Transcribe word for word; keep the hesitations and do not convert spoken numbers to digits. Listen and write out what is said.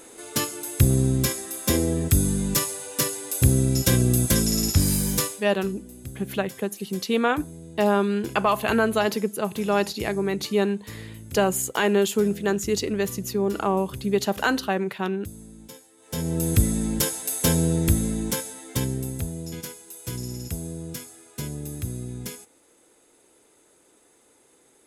Wäre dann vielleicht plötzlich ein Thema. Ähm, aber auf der anderen Seite gibt es auch die Leute, die argumentieren, dass eine schuldenfinanzierte Investition auch die Wirtschaft antreiben kann.